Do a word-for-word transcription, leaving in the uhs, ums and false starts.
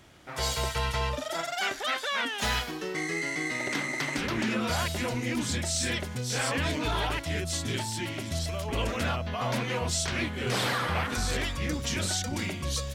Your music sick, sounding like it's disease, blowing up on your speakers like a zit you just squeezed.